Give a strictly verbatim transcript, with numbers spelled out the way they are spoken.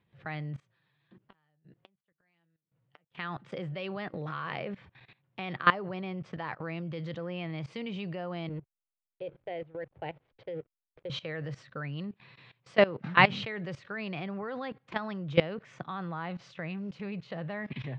friends' um, Instagram accounts is they went live, and I went into that room digitally, and as soon as you go in, it says request to, to share the screen. So I shared the screen, and we're like telling jokes on live stream to each other. Yeah.